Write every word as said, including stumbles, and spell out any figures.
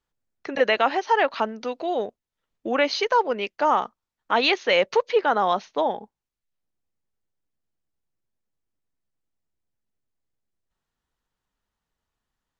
근데 내가 회사를 관두고 오래 쉬다 보니까 아이에스에프피가 나왔어.